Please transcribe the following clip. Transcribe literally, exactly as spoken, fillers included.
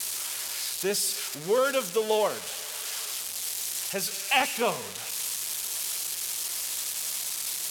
This word of the Lord has echoed